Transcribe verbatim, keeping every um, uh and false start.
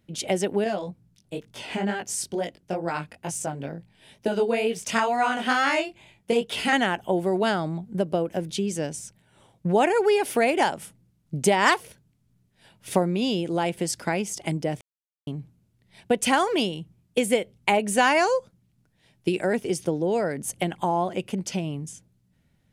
as it will, it cannot split the rock asunder. Though the waves tower on high, they cannot overwhelm the boat of Jesus. What are we afraid of? Death? For me, life is Christ and death is gain. But tell me, is it exile? The earth is the Lord's and all it contains.